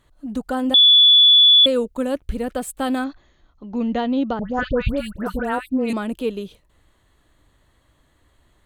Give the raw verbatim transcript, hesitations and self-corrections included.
दुकानदाराने उकळत फिरत असताना गुंडांनी बाजारपेठेत घबराट निर्माण केली.